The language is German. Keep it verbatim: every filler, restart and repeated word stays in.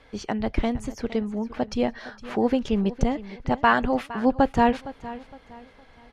sich an der Grenze zu dem Wohnquartier Vohwinkel-Mitte der Bahnhof Wuppertal